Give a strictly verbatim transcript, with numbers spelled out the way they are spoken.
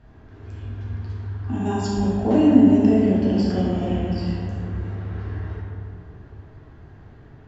она спокойно не дает разговаривать